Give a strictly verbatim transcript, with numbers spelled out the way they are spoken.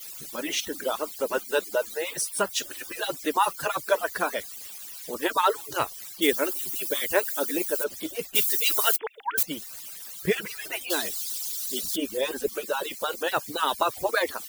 वरिष्ठ ग्राहक प्रबंधन दल ने सचमुच मेरा दिमाग खराब कर रखा है। उन्हें मालूम था कि रणनीति बैठक अगले कदम के लिए कितनी महत्वपूर्ण थी, फिर भी वे नहीं आए। इनकी गैर जिम्मेदारी पर मैं अपना आपा खो बैठा।